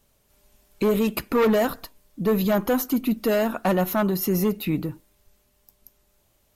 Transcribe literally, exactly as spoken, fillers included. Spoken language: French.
Erik Poelert devient instituteur à la fin de ses études.